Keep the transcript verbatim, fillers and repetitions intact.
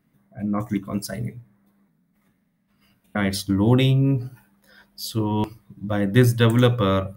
and not click on sign in. Now it's loading. So by this developer,